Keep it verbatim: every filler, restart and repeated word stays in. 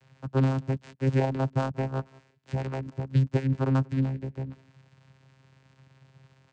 Červenko, více informací najdete.